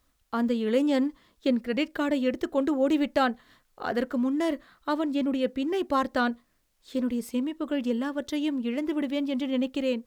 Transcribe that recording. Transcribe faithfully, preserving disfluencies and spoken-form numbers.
அந்த இளைஞன் என் கிரெடிட் கார்டை எடுத்துக்கொண்டு ஓடிவிட்டான். அதற்கு முன்னர் அவன் என்னுடைய பின்னை பார்த்தான். என்னுடைய சேமிப்புகள் எல்லாவற்றையும் இழந்துவிடுவேன் என்று நினைக்கிறேன்.